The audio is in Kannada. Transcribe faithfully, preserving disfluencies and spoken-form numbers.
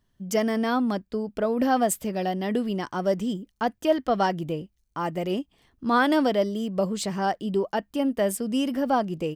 ಜನನ ಮತ್ತು ಪ್ರೌಢಾವಸ್ಥೆಗಳ ನಡುವಿನ ಅವಧಿ ಅತ್ಯಲ್ಪವಾಗಿದೆ, ಆದರೆ ಮಾನವರಲ್ಲಿ ಬಹುಶಃ ಇದು ಅತ್ಯಂತ ಸುದೀರ್ಘವಾಗಿದೆ.